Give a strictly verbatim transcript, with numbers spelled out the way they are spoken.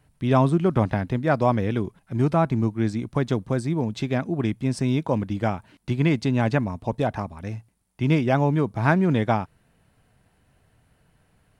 ပြည်ထောင်စုလွှတ်တော်ထံတင်ပြသွားမယ်လို့အမျိုးသားဒီမိုကရေစီအဖွဲ့ချုပ်ဖွဲ့စည်းပုံအခြေခံဥပဒေပြင်ဆင်ရေးကော်မတီကဒီကနေ့ကြေညာချက်မှာဖော်ပြထားပါတယ်။ဒီနေ့ရန်ကုန်မြို့ဗဟန်းမြို့နယ်က